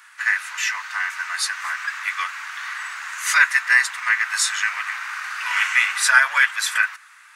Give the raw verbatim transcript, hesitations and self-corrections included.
Okay, for a short time. Then I said, my man, you got thirty days to make a decision what you do with me. So I wait with thirty.